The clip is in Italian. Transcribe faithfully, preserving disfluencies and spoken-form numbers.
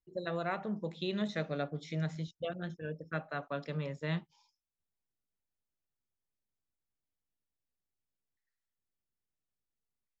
Avete lavorato un pochino, cioè con la cucina siciliana ce l'avete fatta qualche mese?